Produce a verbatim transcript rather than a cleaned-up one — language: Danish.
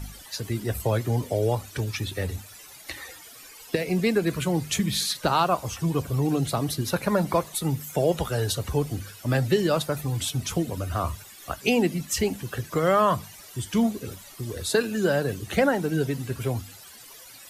Så det, jeg får ikke nogen overdosis af det. Da en vinterdepression typisk starter og slutter på nogenlunde samtidig, så kan man godt sådan forberede sig på den, og man ved også, hvad for nogle symptomer man har. Og en af de ting, du kan gøre, hvis du, eller du er selv lider af det, eller du kender en, der lider af vinterdepression,